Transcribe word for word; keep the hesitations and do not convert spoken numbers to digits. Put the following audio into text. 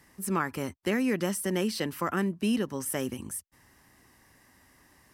Market, they're your destination for unbeatable savings.